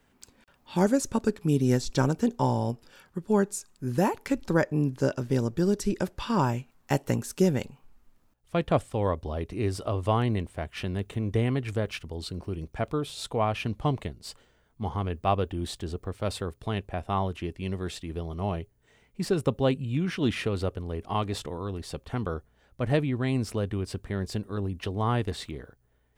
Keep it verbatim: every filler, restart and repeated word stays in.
Harvest Public Media's Jonathan Ahl reports that could threaten the availability of pie at Thanksgiving. Phytophthora blight is a vine infection that can damage vegetables, including peppers, squash, and pumpkins. Mohammed Babadoost is a professor of plant pathology at the University of Illinois. He says the blight usually shows up in late August or early September, but heavy rains led to its appearance in early July this year.